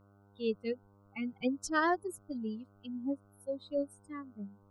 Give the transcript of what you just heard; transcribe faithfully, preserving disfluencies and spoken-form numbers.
an entire disbelief in his social standing.